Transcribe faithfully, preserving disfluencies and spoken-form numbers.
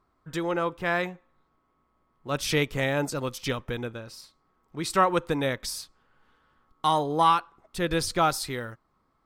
doing okay? Let's shake hands and let's jump into this. We start with the Knicks. A lot to discuss here.